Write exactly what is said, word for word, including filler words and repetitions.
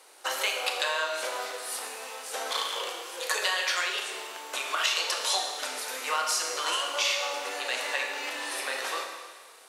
I think um, you cut down a tree, you mash it into pulp, you add some bleach, you make a paper, you make a book.